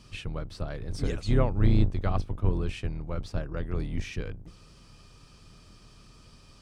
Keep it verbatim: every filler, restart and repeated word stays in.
website. And so yes. if you don't read the Gospel Coalition website regularly, you should.